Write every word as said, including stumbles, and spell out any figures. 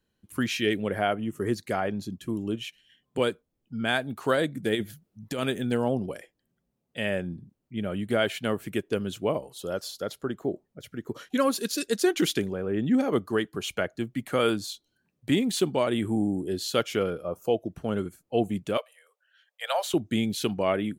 appreciate and what have you for his guidance and tutelage. But Matt and Craig, they've done it in their own way. And, you know, you guys should never forget them as well. So that's that's pretty cool. That's pretty cool. You know, it's it's, it's interesting, Lele, and you have a great perspective because being somebody who is such a, a focal point of O V W and also being somebody